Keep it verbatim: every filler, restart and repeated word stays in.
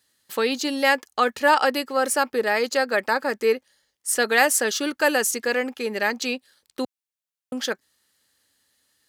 फई जिल्ल्यांत अठरा अदीक वर्सां पिरायेच्या गटा खातीर सगळ्या सशुल्क लसीकरण केंद्रांची तूं वळेरी करूंक शकता?